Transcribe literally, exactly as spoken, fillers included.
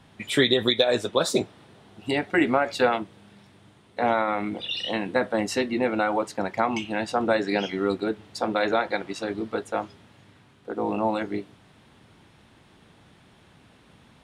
you treat every day as a blessing. Yeah, pretty much. Um, um, and that being said, you never know what's going to come. You know, some days are going to be real good, some days aren't going to be so good. But um, but all in all, every